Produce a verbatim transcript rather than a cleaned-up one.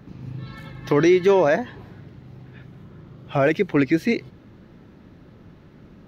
थोड़ी जो है हल्की फुल्की सी